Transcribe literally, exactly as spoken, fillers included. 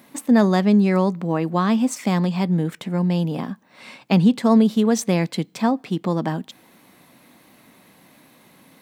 asked an eleven-year-old boy why his family had moved to Romania, and he told me he was there to tell people about